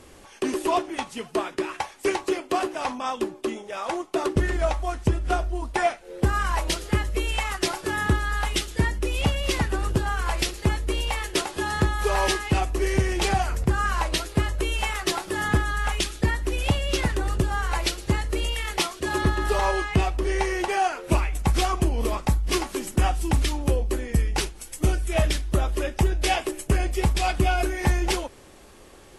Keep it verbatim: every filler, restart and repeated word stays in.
E sobe devagar, se te bata maluquinha, um tapinha eu vou te dar porque dói, um tapinha não dói, um tapinha não dói, um tapinha não dói. Só um tapinha. Dói, um tapinha não dói, um tapinha não dói, um tapinha não dói. Só um tapinha. Vai, glamurosa, cruz braços no ombrinho, lance ele pra frente e desce, vem devagarinho.